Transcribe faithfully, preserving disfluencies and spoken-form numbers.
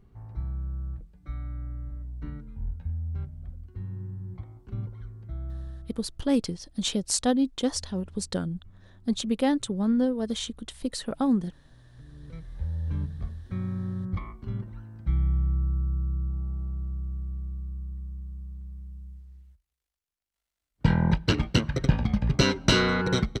It was plated, and she had studied just how it was done, and she began to wonder whether she could fix her own that.